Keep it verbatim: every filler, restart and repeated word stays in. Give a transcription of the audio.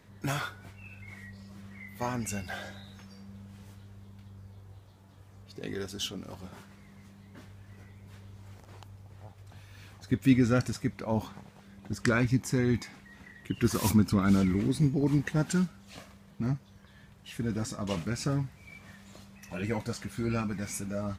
Na, Wahnsinn. Ich denke, das ist schon irre. Es gibt, wie gesagt, es gibt auch das gleiche Zelt, gibt es auch mit so einer losen Bodenplatte. Ne? Ich finde das aber besser, weil ich auch das Gefühl habe, dass du da